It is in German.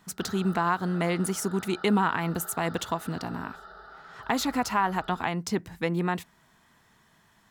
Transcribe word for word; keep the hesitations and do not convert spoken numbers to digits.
betrieben waren, melden sich so gut wie immer ein bis zwei Betroffene danach. Aisha Katal hat noch einen Tipp, wenn jemand